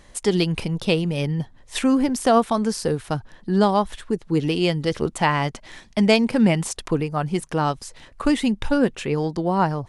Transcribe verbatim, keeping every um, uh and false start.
Mister Lincoln came in, threw himself on the sofa, laughed with Willie and little Tad, and then commenced pulling on his gloves, quoting poetry all the while.